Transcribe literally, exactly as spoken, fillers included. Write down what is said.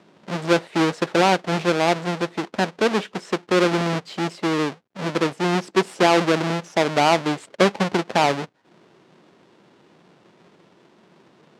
um desafio. Você falou, ah, congelados, um desafio. Cara, todo o setor alimentício no Brasil, em especial de alimentos saudáveis, é complicado.